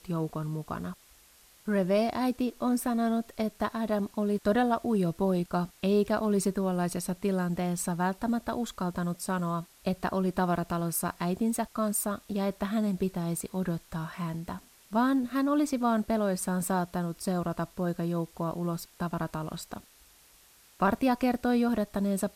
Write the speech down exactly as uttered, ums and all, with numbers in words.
joukon mukana. Reve-äiti on sanonut, että Adam oli todella ujo poika, eikä olisi tuollaisessa tilanteessa välttämättä uskaltanut sanoa, että oli tavaratalossa äitinsä kanssa ja että hänen pitäisi odottaa häntä. Vaan hän olisi vaan peloissaan saattanut seurata poikajoukkoa ulos tavaratalosta. Vartija kertoi johdattaneensa